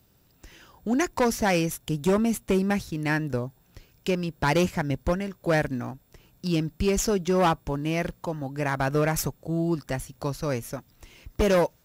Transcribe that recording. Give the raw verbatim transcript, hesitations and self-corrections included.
Una cosa es que yo me esté imaginando que mi pareja me pone el cuerno y empiezo yo a poner como grabadoras ocultas y cosas eso. Pero